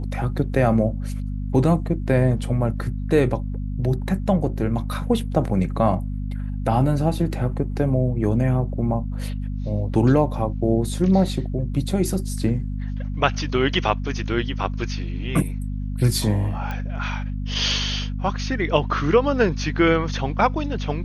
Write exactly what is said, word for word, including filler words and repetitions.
대학교 때야 뭐, 고등학교 때 정말 그때 막 못했던 것들 막 하고 싶다 보니까 나는 사실 대학교 때 뭐 연애하고 막 어, 놀러 가고 술 마시고 미쳐 있었지. 맞지, 놀기 바쁘지, 놀기 바쁘지. 그렇지. 어, 아, 확실히, 어, 그러면은 지금 정, 하고 있는 정